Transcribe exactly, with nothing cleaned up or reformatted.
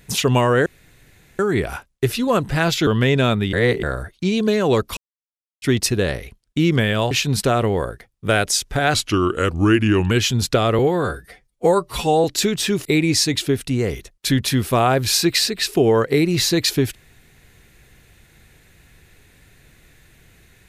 from our area. If you want Pastor to remain on the air, email or call today. Email missions dot org. That's pastor at radio missions dot org. Or call two two five, eight six five eight, two two five, six six four, eight six five eight.